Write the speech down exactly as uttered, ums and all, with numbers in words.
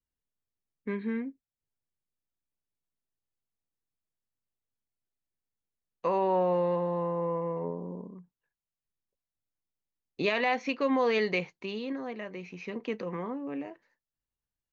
Ujú. O... Y habla así como del destino, de la decisión que tomó, ¿verdad?